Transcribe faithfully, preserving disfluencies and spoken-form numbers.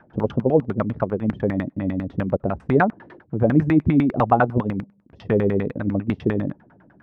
יושב-ראש חברות וגם מחברים שהם בתעשייה, ואני זיהיתי ארבעה דברים שאני מרגיש